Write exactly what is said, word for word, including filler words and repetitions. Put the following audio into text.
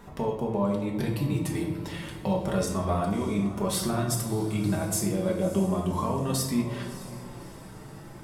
Po povojni prekinitvi o praznovanju in poslanstvu Ignacijevega doma duhovnosti